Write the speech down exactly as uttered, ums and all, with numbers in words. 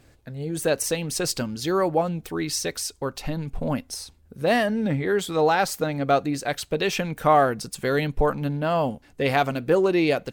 and you use that same system, zero, one, three, six, or ten points. Then, here's the last thing about these expedition cards. It's very important to know. They have an ability at the